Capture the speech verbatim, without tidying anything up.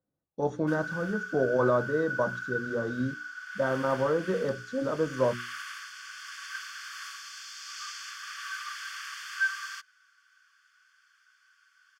عفونت‌های فوق‌العاده باکتریایی در موارد ابتلا به ذات